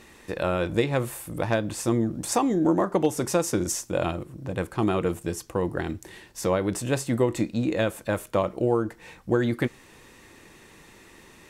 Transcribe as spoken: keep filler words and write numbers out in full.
Uh, they have had some some remarkable successes uh, that have come out of this program. So I would suggest you go to E F F dot org, where you can